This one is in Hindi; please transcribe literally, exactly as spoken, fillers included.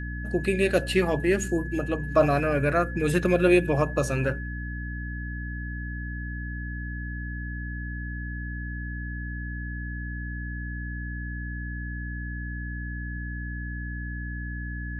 कुकिंग एक अच्छी हॉबी है, फूड मतलब बनाना वगैरह, मुझे तो मतलब ये बहुत पसंद है।